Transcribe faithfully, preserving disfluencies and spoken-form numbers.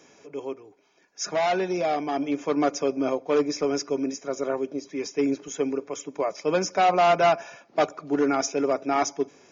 dohodu schválili. Já mám informace od mého kolegy slovenského ministra zdravotnictví, že stejným způsobem bude postupovat slovenská vláda, pak bude následovat nás pod